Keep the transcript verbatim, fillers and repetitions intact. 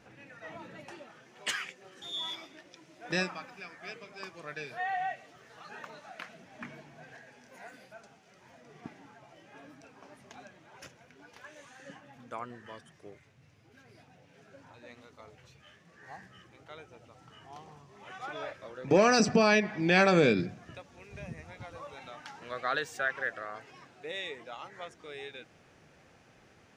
பக்கத்துல அவங்க பேர் பக்கத்துல போறாடே டான் பாஸ்கோ அது எங்க காலேஜ் எங்க காலேஜ் அதான் போனஸ் பாயிண்ட் ஞானவேல் இந்த புண்ட எங்க காலேஜ் தான்டா உங்க காலேஜ் சேக்ரேட்டரா டேய் டான் பாஸ்கோ எய்டட்